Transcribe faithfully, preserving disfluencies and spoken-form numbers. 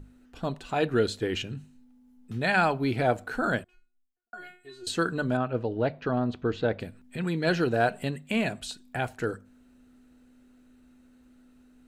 pumped hydro station. Now we have current. Current is a certain amount of electrons per second, and we measure that in amps after.